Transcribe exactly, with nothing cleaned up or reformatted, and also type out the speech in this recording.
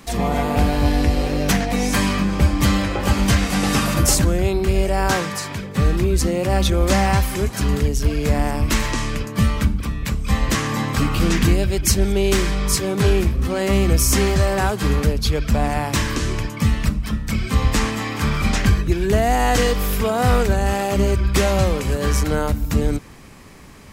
twice. And swing it out and use it as your aphrodisiac. You can give it to me, to me, plain to see that I'll give it you back. You let it flow, let it go, there's nothing